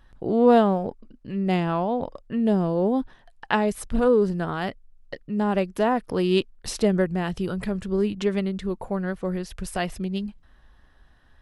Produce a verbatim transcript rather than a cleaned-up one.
Well, now, no, I suppose not. Not exactly, stammered Matthew, uncomfortably driven into a corner for his precise meaning.